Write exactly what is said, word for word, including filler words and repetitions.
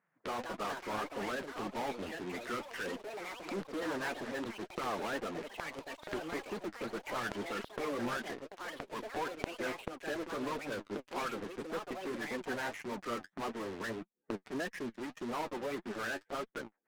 Talk about fraud, alleged involvement in the drug trade. You've been and apprehended to style items. The specifics of the charges are still emerging. Reports suggest Jennifer Lopez is part of a sophisticated international drug smuggling ring, with connections reaching all the way to her ex-husband.